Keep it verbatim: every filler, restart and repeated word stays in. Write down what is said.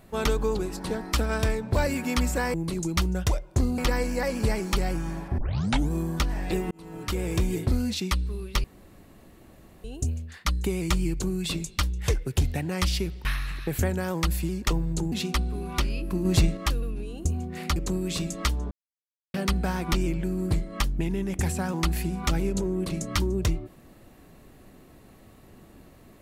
Wanna go waste your time? Why you give me side? Me we muna. Ay ay ay ay. Yeah yeah. Bougie. Yeah yeah bougie. We get a nice shape. My friend I on fee on bougie. Bougie. Bougie. Handbag me Louis. Menene casa on fee. Why you moody moody?